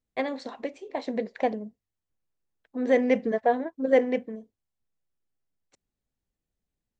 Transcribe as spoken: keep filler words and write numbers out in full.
انا وصاحبتي عشان بنتكلم. مذنبنا، فاهمه؟ مذنبنا.